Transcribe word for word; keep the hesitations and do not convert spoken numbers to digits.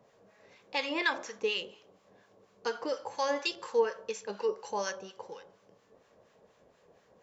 At the end of the day, a good quality code is a good quality code.